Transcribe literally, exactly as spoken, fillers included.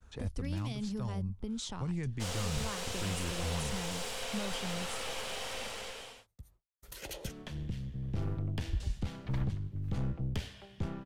The at three the men who stone, had been shot what he had begun the previous morning, motionless.